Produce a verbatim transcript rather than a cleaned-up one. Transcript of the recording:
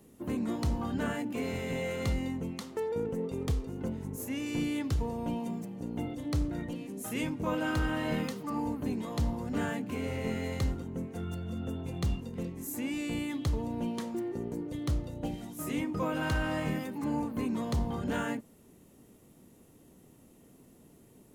On again. Simple, simple life, moving on again. Simple, simple life, moving on again.